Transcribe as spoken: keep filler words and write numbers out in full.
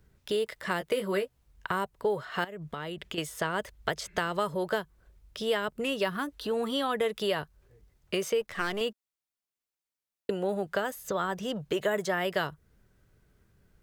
Cake खाते हुए आपको हर बाइट के साथ पछतावा होगा कि आपने यहाँ क्यों ही ऑर्डर किया। इसे खाने मुंह का स्वाद ही बिगड़ जाएगा।